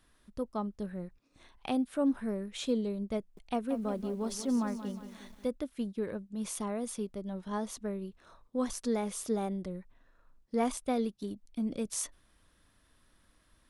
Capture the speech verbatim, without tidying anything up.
to come to her. And from her, she learned that everybody was remarking that the figure of Miss Sarah Satan of Halsbury was less slender, less delicate in its